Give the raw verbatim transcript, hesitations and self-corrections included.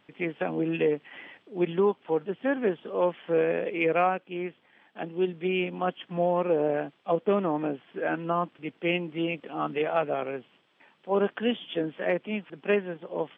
and will uh, will look for the service of uh, Iraqis and will be much more uh, autonomous and not depending on the others. For Christians, I think the presence of